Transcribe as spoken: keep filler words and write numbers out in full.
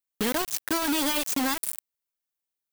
よろしくお願いします。